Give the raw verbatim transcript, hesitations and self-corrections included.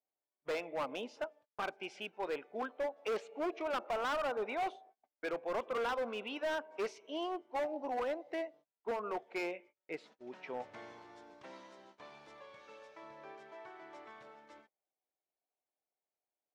vengo a misa, participo del culto, escucho la palabra de Dios, pero por otro lado mi vida es incongruente con lo que escucho.